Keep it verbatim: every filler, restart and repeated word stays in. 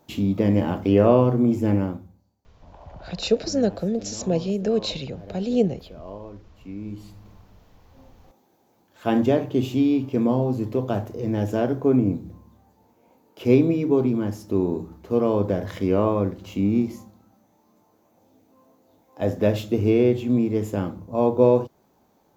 چیدن اغیار میزنم. Хочу познакомиться с моей дочерью, Полиной. خنجر کشی که ما ز تو قطع نظر کنیم. کی میبریم از تو، تو را در خیال چیست؟ از دشت هجر میرسم آگاه